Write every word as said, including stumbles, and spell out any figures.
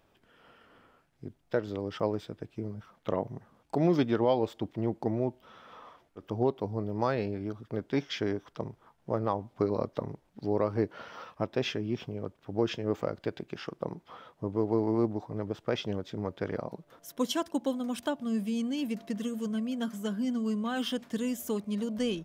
І теж залишалися такі в них травми. Кому відірвало ступню, кому того, того немає. І не тих, що їх там війна вбила, там вороги, а те, що їхні от побочні ефекти такі, що там вибухонебезпечні оці матеріали. З початку повномасштабної війни від підриву на мінах загинули майже три сотні людей.